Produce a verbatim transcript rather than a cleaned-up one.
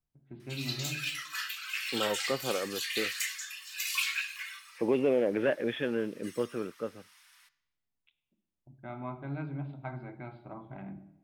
الفيلم ده. ما هو اتكسر قبل الشيء، في جزء من اجزاء ميشن امبوسيبل اتكسر. كان ما كان لازم يحصل حاجة زي كده الصراحة يعني.